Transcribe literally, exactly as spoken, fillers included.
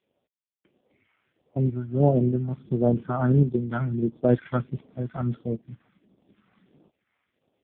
Am Saisonende musste sein Verein den Gang in die Zweitklassigkeit antreten.